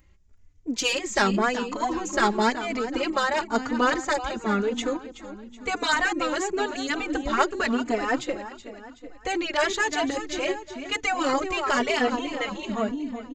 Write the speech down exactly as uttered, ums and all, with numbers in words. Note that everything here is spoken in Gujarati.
જે સામાયિકો હું સામાન્ય રીતે મારા અખબાર સાથે માણું છું, તે મારા દિવસનો નિયમિત ભાગ બની ગયા છે. તે નિરાશાજનક છે કે તેઓ આવતીકાલે અહીં નહીં હોય.